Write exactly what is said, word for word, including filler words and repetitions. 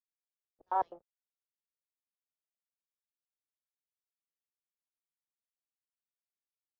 nine,